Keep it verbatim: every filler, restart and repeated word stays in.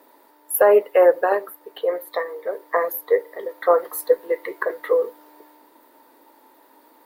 Side airbags became standard, as did electronic stability control.